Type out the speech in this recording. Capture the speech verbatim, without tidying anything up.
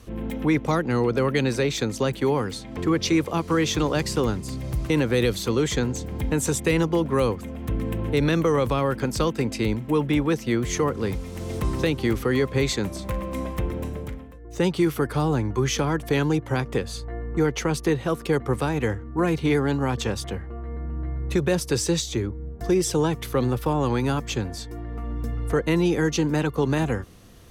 We partner with organizations like yours to achieve operational excellence, innovative solutions, and sustainable growth. A member of our consulting team will be with you shortly. Thank you for your patience. Thank you for calling Bouchard Family Practice, your trusted healthcare provider right here in Rochester. To best assist you, please select from the following options. For any urgent medical matter,